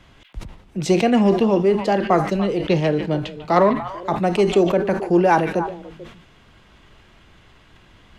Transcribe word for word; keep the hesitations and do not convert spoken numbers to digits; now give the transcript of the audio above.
যেখানে হতে হবে চার পাঁচ দিনের একটি হেলমেট, কারণ আপনাকে চৌকাঠটা খুলে আরেকটা